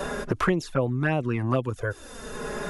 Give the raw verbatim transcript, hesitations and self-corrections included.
The prince fell madly in love with her.